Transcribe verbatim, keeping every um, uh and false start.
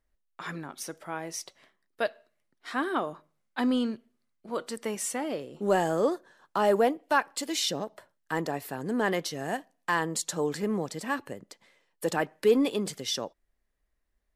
I'm not surprised. But how? I mean, what did they say? Well, I went back to the shop and I found the manager and told him what had happened, that I'd been into the shop